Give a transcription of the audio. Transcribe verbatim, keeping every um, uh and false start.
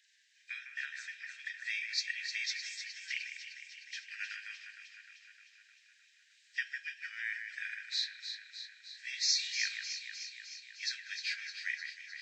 This is a